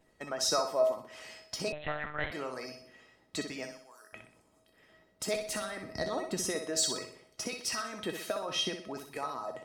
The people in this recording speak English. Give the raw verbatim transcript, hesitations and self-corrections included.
and myself of them. Take time regularly to be in the Word. Take time, and I like to say it this way, take time to fellowship with God